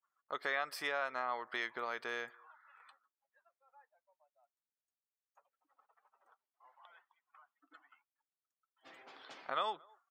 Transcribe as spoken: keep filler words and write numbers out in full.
Okay, anti-air now would be a good idea. And oh,